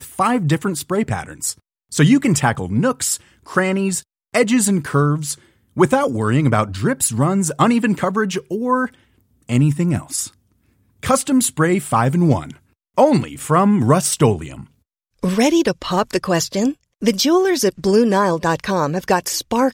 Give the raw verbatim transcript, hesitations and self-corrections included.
five different spray patterns, so you can tackle nooks, crannies, edges, and curves without worrying about drips, runs, uneven coverage, or anything else. Custom Spray five in one. Only from Rust-Oleum. Ready to pop the question? The jewelers at Blue Nile dot com have got sparkle